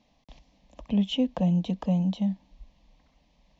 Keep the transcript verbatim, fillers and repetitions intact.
включи кэнди кэнди